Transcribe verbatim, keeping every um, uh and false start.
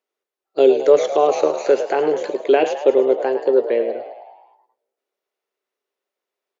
Els dos cossos estan encerclats per una tanca de pedra.